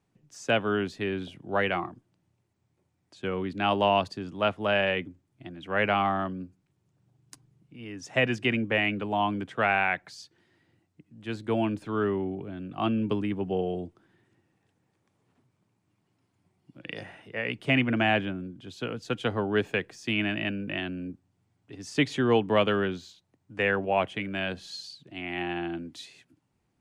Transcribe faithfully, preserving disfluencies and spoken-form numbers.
severs his right arm. So he's now lost his left leg and his right arm. His head is getting banged along the tracks, just going through an unbelievable... I can't even imagine, just so, such a horrific scene. And, and, and his six-year-old brother is there watching this, and